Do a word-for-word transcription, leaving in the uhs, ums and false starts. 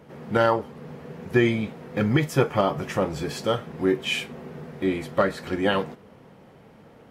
Now, the emitter part of the transistor, which is basically the out